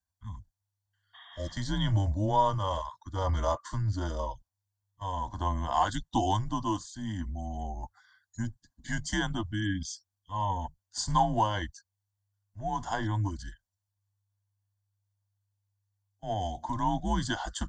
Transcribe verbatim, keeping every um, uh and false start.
어, 어, 디즈니 뭐 모아나, 그 다음에 라푼젤, 어, 그 다음에 아직도 언더 더 씨, 뭐 뷰, 뷰티 앤 더 비스트, 어, 스노우 화이트, 뭐 다 이런 거지. 어, 그러고 이제 하츄